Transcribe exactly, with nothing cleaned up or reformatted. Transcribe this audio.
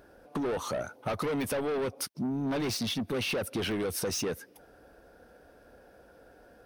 плохо. А кроме того, вот на лестничной площадке живет сосед.